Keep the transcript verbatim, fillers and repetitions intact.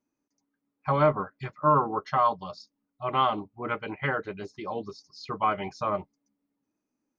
However, if Ur were childless, Onan would have inherited as the oldest surviving son.